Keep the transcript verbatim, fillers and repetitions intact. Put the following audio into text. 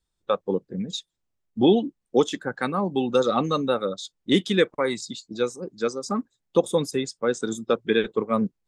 болот дегенчи. Бул ОЧК канал, бул даже андан дагы эки эле пайыз ишти жазасаң токсон сегиз пайыз результат бере турган